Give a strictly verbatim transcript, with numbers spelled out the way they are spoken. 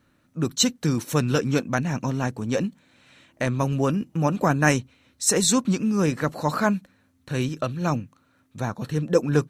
được trích từ phần lợi nhuận bán hàng online của Nhẫn. Em mong muốn món quà này sẽ giúp những người gặp khó khăn thấy ấm lòng và có thêm động lực